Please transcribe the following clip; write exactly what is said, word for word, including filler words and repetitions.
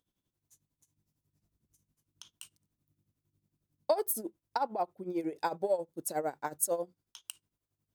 Otu agbakwunyere abụọ pụtara atọ.